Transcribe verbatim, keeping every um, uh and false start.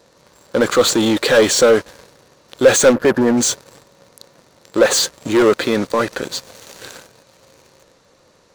and across the U K, so less amphibians, less European vipers.